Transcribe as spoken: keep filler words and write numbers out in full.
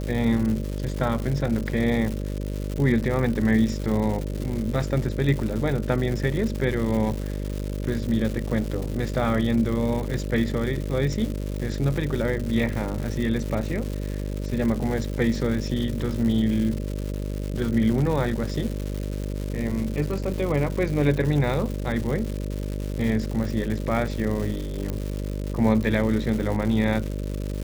Eh, estaba pensando que, uy, últimamente me he visto mm, bastantes películas, bueno, también series, pero pues mira, te cuento, me estaba viendo Space Ode- Odyssey, es una película vieja, así del espacio, se llama como Space Odyssey dos mil, dos mil uno, algo así. Em, es bastante buena, pues no la he terminado, ahí voy. Es como así el espacio y como de la evolución de la humanidad.